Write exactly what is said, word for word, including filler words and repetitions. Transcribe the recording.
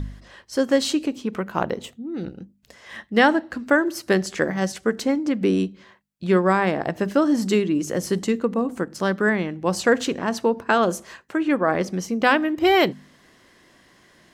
so that she could keep her cottage. Hmm. Now the confirmed spinster has to pretend to be Uriah and fulfill his duties as the Duke of Beaufort's librarian while searching Aswell Palace for Uriah's missing diamond pin.